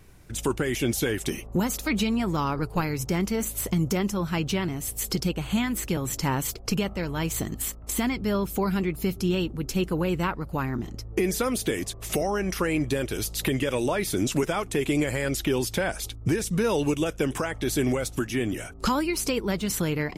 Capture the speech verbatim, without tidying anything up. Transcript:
For patient safety. West Virginia law requires dentists and dental hygienists to take a hand skills test to get their license. Senate Bill four fifty-eight would take away that requirement. In some states, foreign-trained dentists can get a license without taking a hand skills test. This bill would let them practice in West Virginia. Call your state legislator